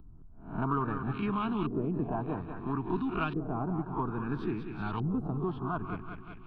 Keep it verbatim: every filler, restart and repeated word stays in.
நம்மளோட முக்கியமான ஒரு கிளையண்ட்டுக்காக ஒரு புது ப்ராஜெக்ட் ஆரம்பிக்க போறதை நினைச்சு நான் ரொம்ப சந்தோஷமா இருக்கேன்.